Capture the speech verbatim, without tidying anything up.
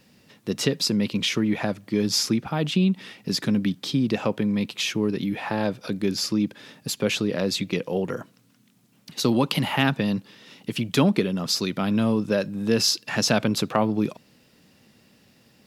The tips in making sure you have good sleep hygiene is going to be key to helping make sure that you have a good sleep, especially as you get older. So what can happen if you don't get enough sleep? I know that this has happened to probably